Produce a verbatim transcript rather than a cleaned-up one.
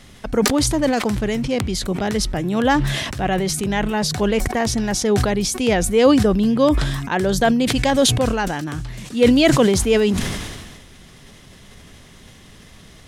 La propuesta de la Conferencia Episcopal Española para destinar las colectas en las Eucaristías de hoy domingo a los damnificados por la Dana y el miércoles día veinte